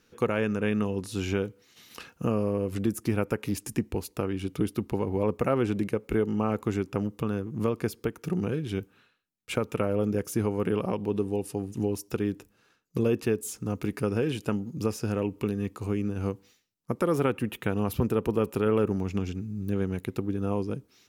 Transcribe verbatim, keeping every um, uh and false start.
ako Ryan Reynolds, že uh, vždycky hrá taký istý typ postavy, že tú istú povahu, ale práve, že DiCaprio má akože tam úplne veľké spektrum, hej, že Shutter Island, jak si hovoril, alebo The Wolf of Wall Street, Letec napríklad, hej, že tam zase hral úplne niekoho iného. A teraz hrá ťuďka, no aspoň teda podľa traileru možno, že neviem, aké to bude naozaj.